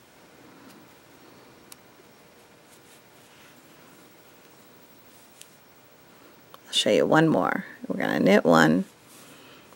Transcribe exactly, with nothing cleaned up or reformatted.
I'll show you one more. We're going to knit one,